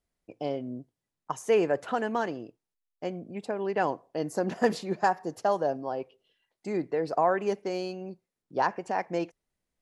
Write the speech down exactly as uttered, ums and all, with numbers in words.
and I'll save a ton of money. And you totally don't. And sometimes you have to tell them like, dude, there's already a thing. Yak Attack makes